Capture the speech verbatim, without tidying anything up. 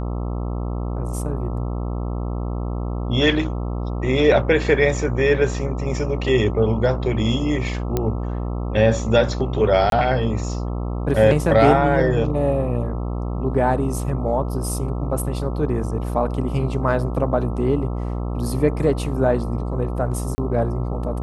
Faz essa vida. E ele, e a preferência dele, assim, tem sido o quê? Para lugar turístico, é, cidades culturais, A é, preferência praia. dele é lugares remotos, assim, com bastante natureza. Ele fala que ele rende mais no trabalho dele, inclusive a criatividade dele quando ele tá nesses lugares em contato